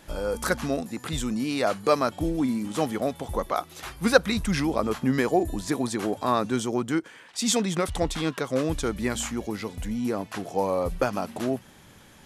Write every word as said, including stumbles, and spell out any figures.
euh, traitement des prisonniers à Bamako et aux environs, pourquoi pas. Vous appelez toujours à notre numéro au zéro zéro un deux zéro deux six cent dix-neuf trente et un quarante, bien sûr aujourd'hui hein, pour euh, Bamako.